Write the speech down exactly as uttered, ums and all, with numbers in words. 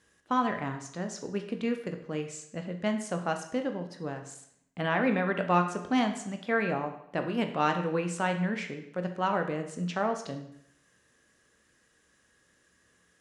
Father asked us what we could do for the place that had been so hospitable to us, and I remembered a box of plants in the carryall that we had bought at a wayside nursery for the flower beds in Charleston.